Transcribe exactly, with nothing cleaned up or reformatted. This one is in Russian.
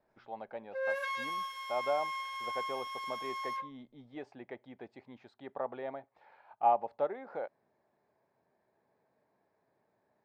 Вышло наконец-то в Steam. Та-дам. Захотелось посмотреть, какие и есть ли какие-то технические проблемы. А во-вторых...